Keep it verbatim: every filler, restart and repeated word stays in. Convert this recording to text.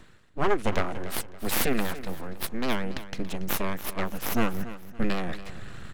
One of the daughters was soon afterwards married to Gemsak's eldest son, Huneric.